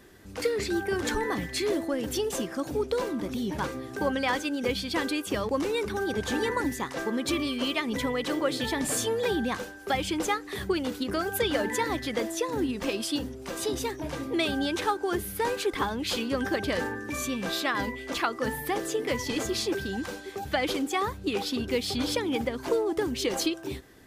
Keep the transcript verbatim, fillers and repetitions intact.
这是一个充满智慧、惊喜和互动的地方。我们了解你的时尚追求，我们认同你的职业梦想，我们致力于让你成为中国时尚新力量。Fashion家为你提供最有价值的教育培训，线下每年超过三十堂实用课程，线上超过三千个学习视频。Fashion家也是一个时尚人的互动社区。